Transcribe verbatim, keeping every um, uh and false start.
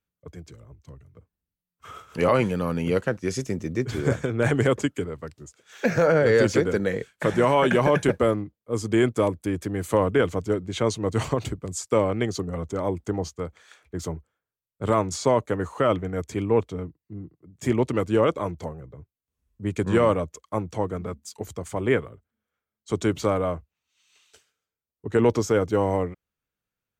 att inte göra antagande. Jag har ingen aning. Jag, kan inte, jag sitter inte i ditt huvud. Nej, men jag tycker det faktiskt. Jag, jag tycker inte nej. För att jag har, jag har typ en... Alltså det är inte alltid till min fördel. För att jag, det känns som att jag har typ en störning som gör att jag alltid måste liksom rannsaka mig själv innan jag tillåter, tillåter mig att göra ett antagande. Vilket mm. gör att antagandet ofta fallerar. Så typ så här... Okej, låt oss säga att jag har